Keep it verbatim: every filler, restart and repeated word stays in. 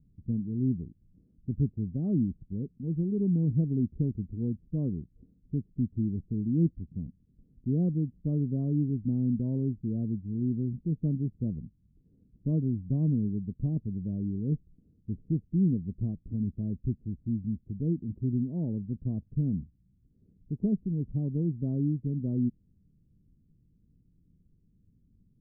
percent relievers. The pitcher value split was a little more heavily tilted towards starters, sixty-two to thirty-eight percent. The average starter value was nine dollars, the average reliever just under seven dollars. Starters dominated the top of the value list, with fifteen of the top twenty-five pitcher seasons to date, including all of the top ten. The question was how those values and value